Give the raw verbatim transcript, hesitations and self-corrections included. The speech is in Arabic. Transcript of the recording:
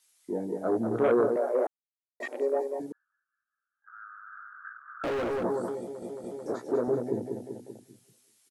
يعني أو من رأيك أول تشكيلة ممكن